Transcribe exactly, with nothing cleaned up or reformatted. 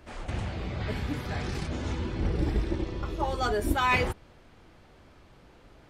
A whole lot of size.